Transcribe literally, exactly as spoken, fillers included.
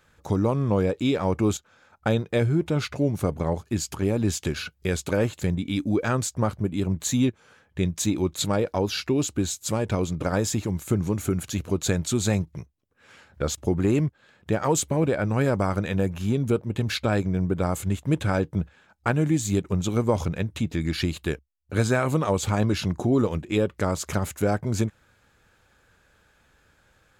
Kolonnen neuer E-Autos. Ein erhöhter Stromverbrauch ist realistisch, erst recht, wenn die E U ernst macht mit ihrem Ziel, den C O zwei Ausstoß bis zweitausenddreißig um fünfundfünfzig Prozent zu senken. Das Problem: Der Ausbau der erneuerbaren Energien wird mit dem steigenden Bedarf nicht mithalten, analysiert unsere Wochenend-Titelgeschichte. Reserven aus heimischen Kohle- und Erdgaskraftwerken sind